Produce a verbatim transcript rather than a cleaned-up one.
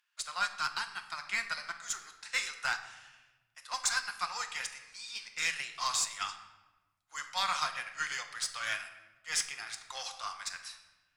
Jos ne laittaa N F L-kentälle, mä kysyn nyt teiltä, että onko N F L oikeasti niin eri asia kuin parhaiden yliopistojen keskinäiset kohtaamiset?